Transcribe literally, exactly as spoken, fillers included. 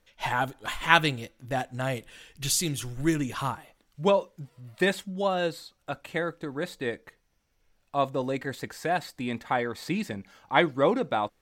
have having it that night just seems really high. Well, this was a characteristic of the Lakers' success the entire season. I wrote about